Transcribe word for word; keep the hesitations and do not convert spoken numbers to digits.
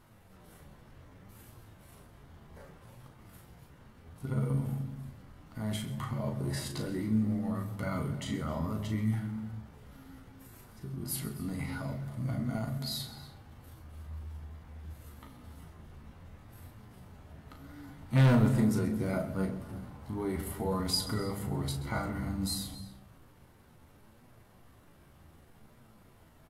Though I should probably study more about geology. It would certainly help my maps. And other things like that, like the way forests grow, forest patterns.